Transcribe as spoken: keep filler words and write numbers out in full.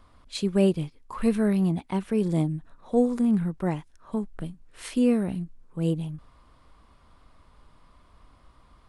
She waited, quivering in every limb, holding her breath, hoping, fearing, waiting.